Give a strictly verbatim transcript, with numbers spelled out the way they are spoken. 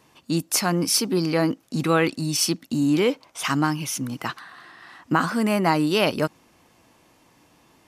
이천십일 년 일월 이십이일 사망했습니다. 마흔의 나이에